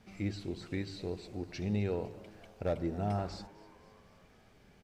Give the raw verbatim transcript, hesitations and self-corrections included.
Isus Hristos učinio radi nas